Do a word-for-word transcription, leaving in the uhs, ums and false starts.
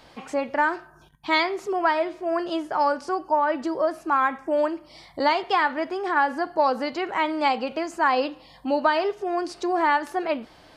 et cetera. Hence, mobile phone is also called to a smartphone. Like everything has a positive and negative side, mobile phones too have some ad